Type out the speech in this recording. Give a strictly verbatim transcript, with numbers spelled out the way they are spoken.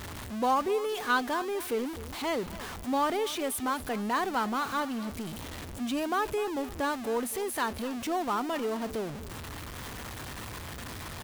બોબીની આગામી film 'help' મોરેશિયસમાં કંડારવામાં આવી હતી, જેમાં તે મુગ્ધા ગોડસે સાથે જોવા મળ્યો હતો.